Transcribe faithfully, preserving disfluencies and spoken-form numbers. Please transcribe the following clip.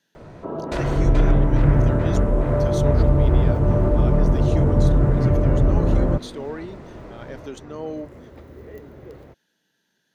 The human element, if there is one, to social media uh, is the human stories. If there's no human story, uh, if there's no